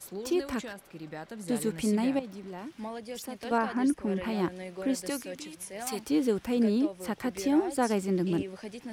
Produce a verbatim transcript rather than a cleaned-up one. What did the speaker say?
थि रुजुफिननाय बायदिब्ला सातवाहन खुंथाइया खृष्टगिबि सेथि जौथाइनि साखाथियाव जागायजेन्दोंमोन।